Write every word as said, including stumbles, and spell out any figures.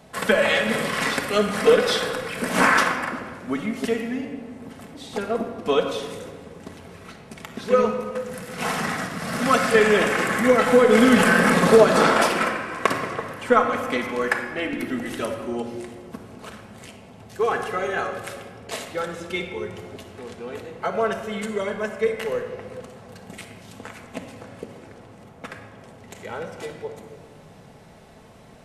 Fan, shut up, Butch. What you say to me? Shut up, Butch. Well, I must say this. You are quite a loser, Butch. Try out my skateboard. Maybe you can prove yourself cool. Go on, try it out. You're on a skateboard. Don't do anything? I want to see you ride my skateboard. You're on a skateboard.